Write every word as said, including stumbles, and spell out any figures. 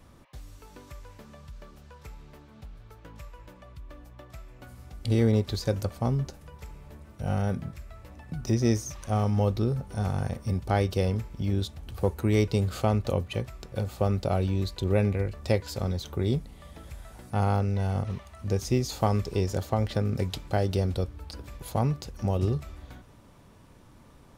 Here we need to set the font. Uh, this is a model uh, in Pygame used for creating font object. Uh, font are used to render text on a screen, and uh, the sys font is a function, the pygame.font model.